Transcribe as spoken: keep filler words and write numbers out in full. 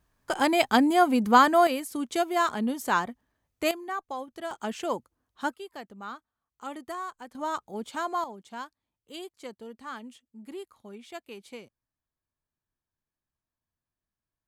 અને અન્ય વિદ્વાનોએ સૂચવ્યા અનુસાર તેમના પૌત્ર અશોક હકીકતમાં અડધા અથવા ઓછામાં ઓછા એક ચતુર્થાંશ ગ્રીક હોઈ શકે છે.